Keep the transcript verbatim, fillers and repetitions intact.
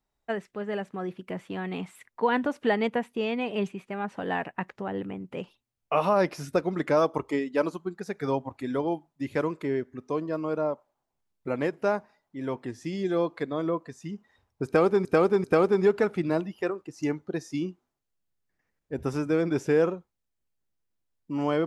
Después de las modificaciones, ¿cuántos planetas tiene el sistema solar actualmente? Ay, que se está complicada porque ya no supe en qué se quedó, porque luego dijeron que Plutón ya no era planeta, y lo que sí, y luego que no, y luego que sí. Pues tengo, enten- tengo enten- tengo entendido que al final dijeron que siempre sí. Entonces deben de ser nueve